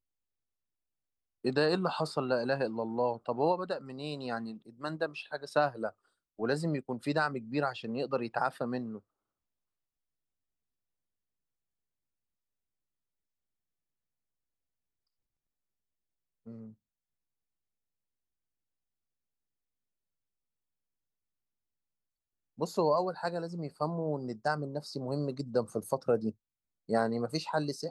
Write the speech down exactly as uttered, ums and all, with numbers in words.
ايه ده؟ ايه اللي حصل؟ لا اله الا الله. طب هو بدأ منين؟ يعني الادمان ده مش حاجة سهلة، ولازم يكون في دعم كبير عشان يقدر يتعافى منه. مم. بص، هو اول حاجة لازم يفهموا ان الدعم النفسي مهم جدا في الفترة دي. يعني مفيش حل